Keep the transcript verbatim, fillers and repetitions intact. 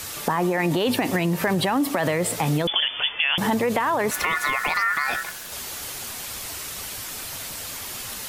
Buy your engagement ring from Jones Brothers and you'll get one hundred dollars.